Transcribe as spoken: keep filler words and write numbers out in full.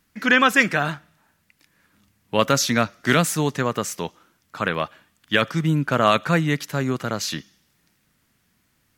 くれませんか？私がグラスを手渡すと、彼は薬瓶から赤い液体を垂らし、